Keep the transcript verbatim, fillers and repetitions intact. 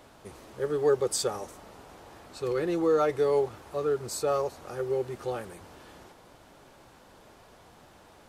everywhere but south. So anywhere I go other than south, I will be climbing.